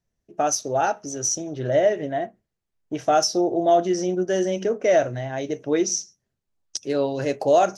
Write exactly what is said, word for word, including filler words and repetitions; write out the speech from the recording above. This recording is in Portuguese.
passo o lápis, assim, de leve, né? E faço o moldezinho do desenho que eu quero, né? Aí depois eu recorto